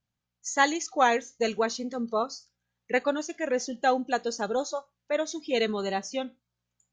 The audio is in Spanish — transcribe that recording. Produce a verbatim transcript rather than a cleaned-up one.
Sally Squires del Washington Post reconoce que resulta un plato sabroso, pero sugiere moderación.